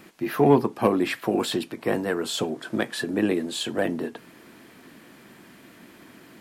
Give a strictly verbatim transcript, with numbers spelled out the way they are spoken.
Before the Polish forces began their assault, Maximilian surrendered.